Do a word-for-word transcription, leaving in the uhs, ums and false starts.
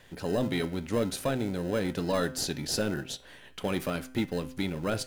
in Colombia with drugs finding their way to large city centers. twenty-five people have been arrested.